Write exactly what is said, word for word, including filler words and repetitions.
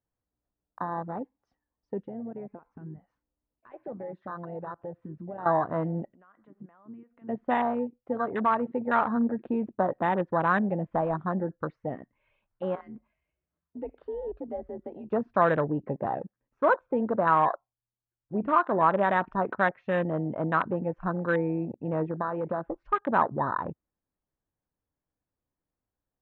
All right. So Jen, what are your thoughts on this? I feel very strongly about this as well, and not just Melanie is going to say to let your body figure out hunger cues, but that is what I'm going to say one hundred percent. And the key to this is that you just started a week ago. So let's think about, we talk a lot about appetite correction and, and not being as hungry, you know, as your body adjusts. Let's talk about why.